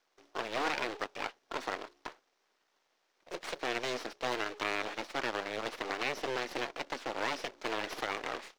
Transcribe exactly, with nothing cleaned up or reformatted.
on juuri empatia, osaavuutta. Yksikään viisas työnantaja ei lähde Soravon julistamaan ensimmäisenä, että suru on sitten oli sairaus.